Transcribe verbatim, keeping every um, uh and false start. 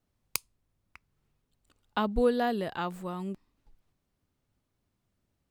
Abola le avɔa ŋu.